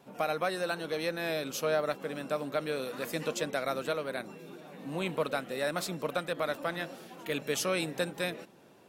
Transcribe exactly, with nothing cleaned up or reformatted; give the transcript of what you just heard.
Para el Valle del año que viene el P S O E habrá experimentado un cambio de ciento ochenta grados, ya lo verán. Muy importante y además importante para España que el P S O E intente